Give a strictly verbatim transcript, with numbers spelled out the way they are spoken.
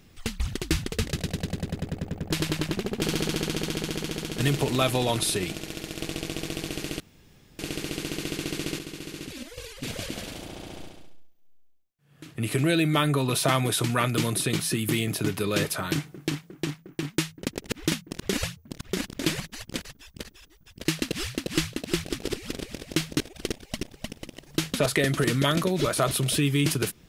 And input level on C. And you can really mangle the sound with some random unsynced C V into the delay time. So that's getting pretty mangled. Let's add some C V to the